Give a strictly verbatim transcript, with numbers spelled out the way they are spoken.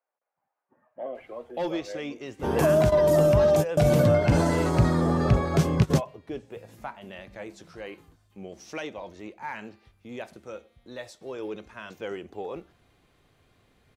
obviously is the lamb. A nice bit of you've got a good bit of fat in there, okay, to create more flavour, obviously, and you have to put less oil in a pan, very important.